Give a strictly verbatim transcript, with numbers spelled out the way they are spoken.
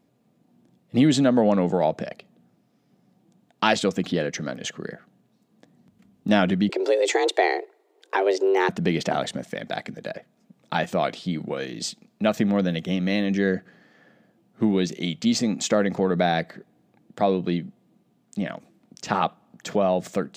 And he was a number one overall pick. I still think he had a tremendous career. Now, to be completely transparent, I was not the biggest Alex Smith fan back in the day. I thought he was nothing more than a game manager who was a decent starting quarterback, probably, you know, top twelve, thirteen